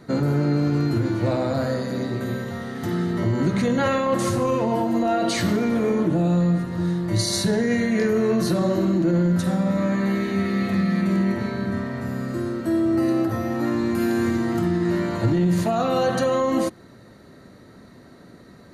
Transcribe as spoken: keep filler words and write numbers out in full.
I'm looking out for my true love. He sails under tide, and if I don't